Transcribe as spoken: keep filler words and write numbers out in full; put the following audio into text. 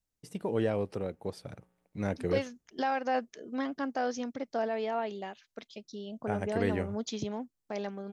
¿Artístico o ya otra cosa? Nada que ver. Pues la verdad me ha encantado siempre toda la vida bailar, porque aquí en Ah, Colombia qué bailamos bello. muchísimo, bailamos